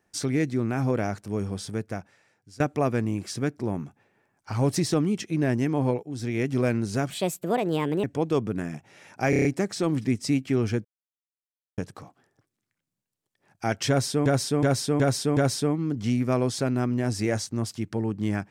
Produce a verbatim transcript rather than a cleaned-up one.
sliedil na horách tvojho sveta, zaplavených svetlom, a hoci som nič iné nemohol uzrieť, len za vše stvorenia mne podobné, aj tak som vždy cítil, že všetko. A časom, časom, časom, časom, časom dívalo sa na mňa z jasnosti poludnia